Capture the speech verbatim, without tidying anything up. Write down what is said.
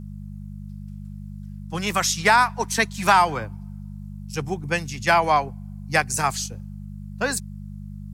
Ponieważ ja oczekiwałem, że Bóg będzie działał jak zawsze. To jest